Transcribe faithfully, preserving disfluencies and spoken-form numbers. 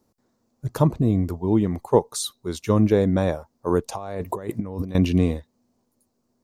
Accompanying the William Crooks was John J. Mayer, a retired Great Northern engineer.